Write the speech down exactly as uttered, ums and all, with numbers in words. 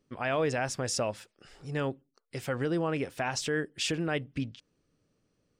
I always ask myself, you know, if I really want to get faster, shouldn't I be